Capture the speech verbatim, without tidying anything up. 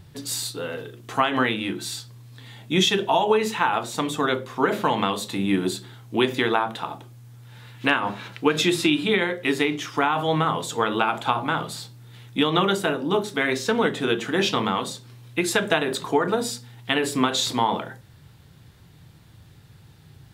It's uh, primary use. You should always have some sort of peripheral mouse to use with your laptop. Now, what you see here is a travel mouse or a laptop mouse. You'll notice that it looks very similar to the traditional mouse, except that it's cordless and it's much smaller.